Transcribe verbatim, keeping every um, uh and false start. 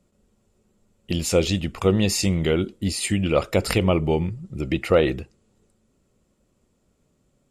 Il s'agit du premier single issu de leur quatrième album The Betrayed.